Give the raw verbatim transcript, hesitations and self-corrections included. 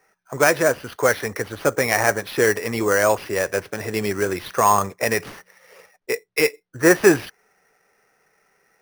I'm glad you asked this question because it's something I haven't shared anywhere else yet that's been hitting me really strong. And it's, it, it this is